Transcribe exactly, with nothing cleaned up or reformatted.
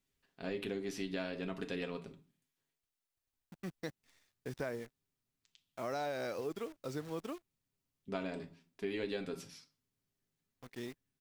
Ahí creo que sí, ya, ya no apretaría el botón. Está bien. Ahora, ¿otro? ¿Hacemos otro? Dale, dale. Te digo yo entonces. Ok.